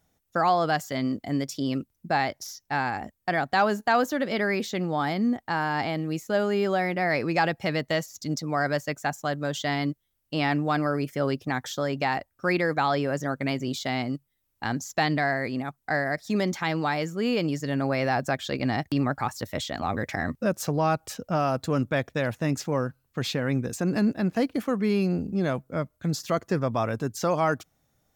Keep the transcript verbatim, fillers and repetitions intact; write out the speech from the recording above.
for all of us in, in the team. But uh, I don't know, that was, that was sort of iteration one. Uh, and we slowly learned, all right, we got to pivot this into more of a success-led motion, and one where we feel we can actually get greater value as an organization, um, spend our, you know, our human time wisely, and use it in a way that's actually going to be more cost efficient longer term. That's a lot uh, to unpack there. Thanks for for sharing this, and and and thank you for being, you know, uh, constructive about it. It's so hard